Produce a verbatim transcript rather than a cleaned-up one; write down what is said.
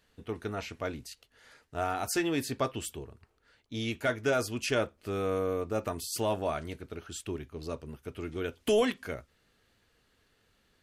не только наши политики, оценивается и по ту сторону. И когда звучат, да, там, слова некоторых историков западных, которые говорят «только»,